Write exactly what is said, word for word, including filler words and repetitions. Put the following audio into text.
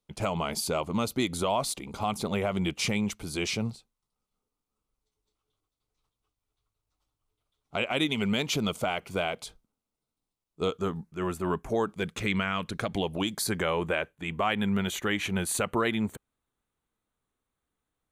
I tell myself, it must be exhausting, constantly having to change positions. I, I didn't even mention the fact that the, the there was the report that came out a couple of weeks ago that the Biden administration is separating.